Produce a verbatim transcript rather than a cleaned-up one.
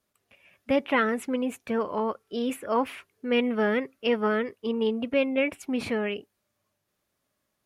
The Trans Minister is of Menvern, Avon in Independence, Missouri.